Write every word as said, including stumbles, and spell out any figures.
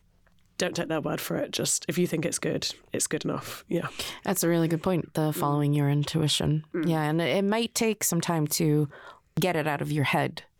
don't take their word for it. Just if you think it's good, it's good enough. Yeah. That's a really good point, the following mm. your intuition. Mm. Yeah, and it might take some time to get it out of your head